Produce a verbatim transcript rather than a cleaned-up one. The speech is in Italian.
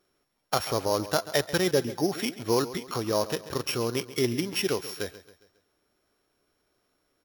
A sua volta è preda di gufi, volpi, coyote, procioni e linci rosse.